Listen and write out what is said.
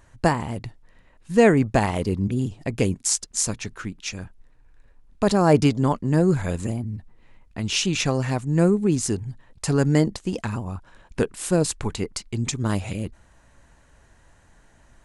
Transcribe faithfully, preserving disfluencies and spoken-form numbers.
bad, very bad in me against such a creature. But I did not know her then, and she shall have no reason to lament the hour that first put it into my head.